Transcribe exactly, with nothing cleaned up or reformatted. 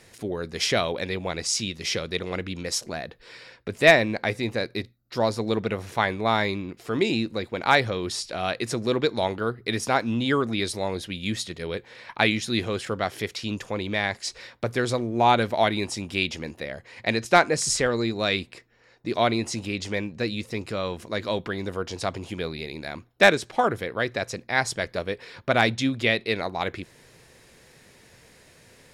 for the show and they want to see the show. They don't want to be misled. But then I think that it draws a little bit of a fine line for me. Like when I host, uh, it's a little bit longer. It is not nearly as long as we used to do it. I usually host for about fifteen, twenty max, but there's a lot of audience engagement there. And it's not necessarily like the audience engagement that you think of, like, oh, bringing the virgins up and humiliating them. That is part of it, right? That's an aspect of it. But I do get in a lot of people